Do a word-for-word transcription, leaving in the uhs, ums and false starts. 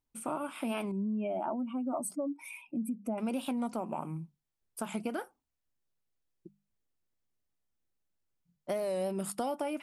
فرح يعني اول حاجه اصلا انت بتعملي حنه طبعا، صح كده؟ آه، مختاره طيب.